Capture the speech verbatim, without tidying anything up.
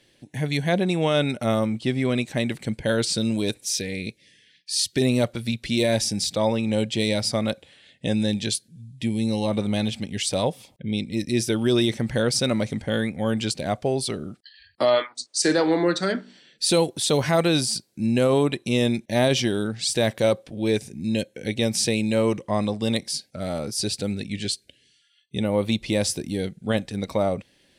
Have you had anyone um, give you any kind of comparison with, say, spinning up a V P S, installing Node.js on it, and then just doing a lot of the management yourself? I mean, is, is there really a comparison? Am I comparing oranges to apples? Or um, say that one more time? So so how does Node in Azure stack up with against, say, Node on a Linux uh, system that you just, you know, a V P S that you rent in the cloud?